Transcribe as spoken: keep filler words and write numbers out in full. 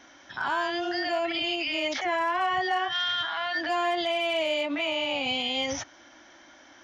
अंगमृग चाला गले में